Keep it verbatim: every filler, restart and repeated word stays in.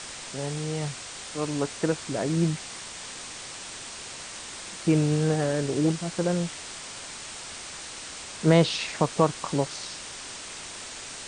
يعني اختار لك كده في لعيب. ممكن نقول مثلا. ماشي، فكرت خلاص.